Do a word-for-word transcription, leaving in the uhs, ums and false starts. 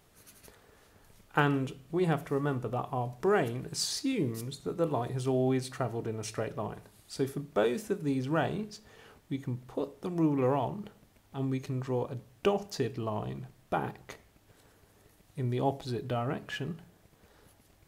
And we have to remember that our brain assumes that the light has always travelled in a straight line. So for both of these rays, we can put the ruler on and we can draw a dotted line back in the opposite direction